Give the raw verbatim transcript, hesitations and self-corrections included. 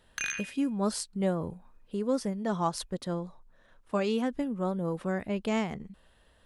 If you must know, he was in the hospital, for he had been run over again.